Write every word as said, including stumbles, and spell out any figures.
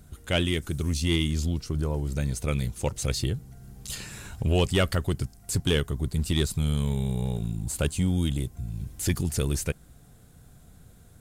коллег и друзей из лучшего делового издания страны Forbes Россия. Вот, я какой-то цепляю какую-то интересную статью или цикл целый статьи.